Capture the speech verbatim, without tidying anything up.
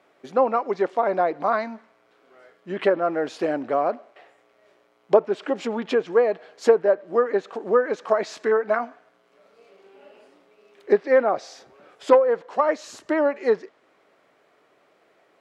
No, not with your finite mind. You can't understand God. But the scripture we just read said that where is, where is Christ's Spirit now? It's in us. So if Christ's Spirit is